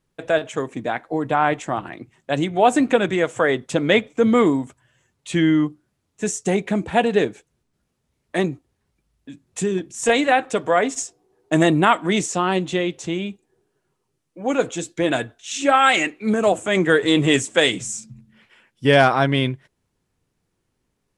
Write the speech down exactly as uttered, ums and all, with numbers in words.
get that trophy back or die trying, that he wasn't going to be afraid to make the move to, to stay competitive. And to say that to Bryce and then not re-sign J T would have just been a giant middle finger in his face. Yeah, I mean,